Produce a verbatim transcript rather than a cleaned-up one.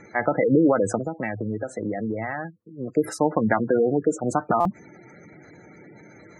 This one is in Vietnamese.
ta có thể bước qua được song sắt nào thì người ta sẽ giảm giá một cái số phần trăm tương ứng với cái song sắt đó.